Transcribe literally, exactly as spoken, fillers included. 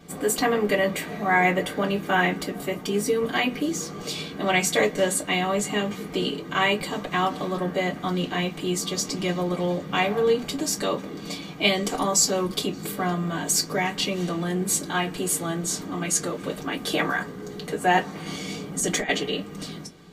This time I'm going to try the twenty-five to fifty zoom eyepiece, and when I start this I always have the eye cup out a little bit on the eyepiece just to give a little eye relief to the scope and to also keep from uh, scratching the lens, eyepiece lens on my scope with my camera, because that is a tragedy.